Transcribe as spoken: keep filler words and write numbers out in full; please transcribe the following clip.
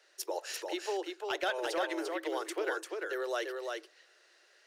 People, people, I got, I got arguments with people on Twitter. on Twitter. They were like, they were like,